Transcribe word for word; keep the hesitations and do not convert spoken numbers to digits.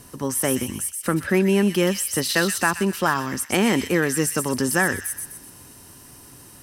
savings, from premium gifts to show-stopping flowers and irresistible desserts.